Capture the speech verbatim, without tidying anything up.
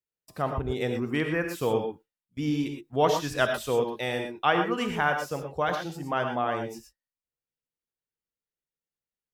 company and reviewed it. So we watched this episode, and I really had some questions in my mind